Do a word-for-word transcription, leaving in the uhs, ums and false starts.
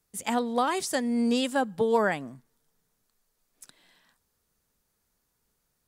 Our lives are never boring.